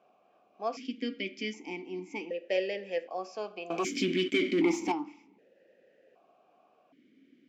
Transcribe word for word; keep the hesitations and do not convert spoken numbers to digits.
Mosquito patches and insect repellent have also been distributed to the staff.